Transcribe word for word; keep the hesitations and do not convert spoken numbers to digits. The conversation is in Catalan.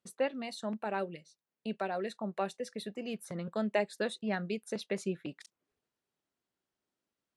Els termes són paraules i paraules compostes que s'utilitzen en contextos i àmbits específics.